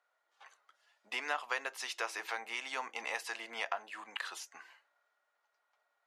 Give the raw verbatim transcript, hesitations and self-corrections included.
Demnach wendet sich das Evangelium in erster Linie an Judenchristen.